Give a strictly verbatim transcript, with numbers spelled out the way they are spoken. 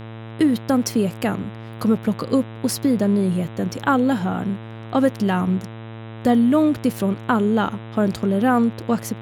utan tvekan kommer plocka upp och sprida nyheten till alla hörn av ett land där långt ifrån alla har en tolerant och accepterande